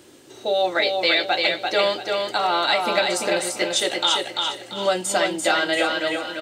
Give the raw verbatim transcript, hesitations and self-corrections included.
hole right hole there, right but there, I but don't, don't uh, I think I'm just uh, going to stitch it up, up once I'm done. I don't know.